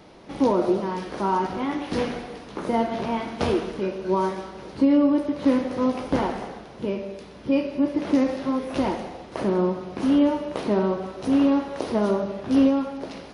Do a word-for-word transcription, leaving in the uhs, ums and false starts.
Four behind five and six, seven and eight, kick one, two with the triple step, kick, kick with the triple step, toe, heel, toe, heel, toe, heel,